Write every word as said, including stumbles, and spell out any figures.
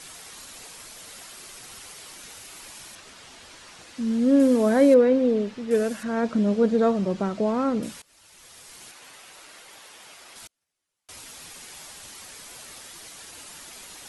嗯，我还以为你是觉得他可能会知道很多八卦呢。